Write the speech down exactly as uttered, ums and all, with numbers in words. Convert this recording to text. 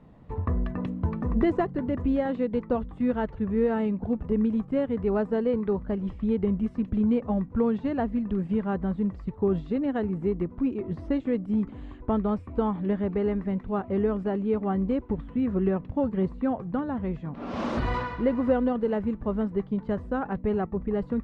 Des actes de pillage et de torture attribués à un groupe de militaires et de Wazalendo qualifiés d'indisciplinés ont plongé la ville d'Uvira dans une psychose généralisée depuis ce jeudi. Pendant ce temps, les rebelles M vingt-trois et leurs alliés rwandais poursuivent leur progression dans la région. Le gouverneur de la ville-province de Kinshasa appelle la population